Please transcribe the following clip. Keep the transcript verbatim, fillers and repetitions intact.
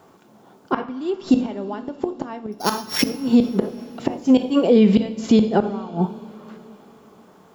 I believe he had a wonderful time with us showing him the fascinating avian scene around.